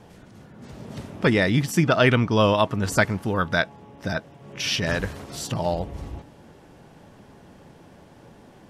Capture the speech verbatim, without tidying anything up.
But yeah, you can see the item glow up on the second floor of that, that shed stall.